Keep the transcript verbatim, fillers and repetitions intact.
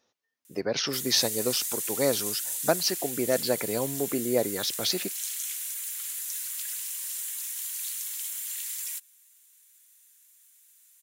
Diversos dissenyadors portuguesos van ser convidats a crear un mobiliari específic